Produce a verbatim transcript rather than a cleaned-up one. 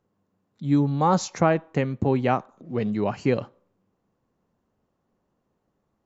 you must try Tempoyak when you are here